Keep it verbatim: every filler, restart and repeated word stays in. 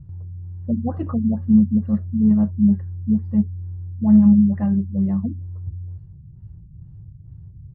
Zergatik kontatzen dut sortu egatzen dut guzti, baina munduak alduko jago?